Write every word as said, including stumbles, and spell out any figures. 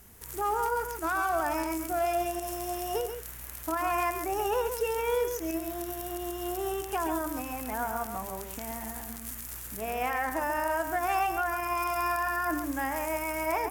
Though small and great, when did you see come in a motion? They're hovering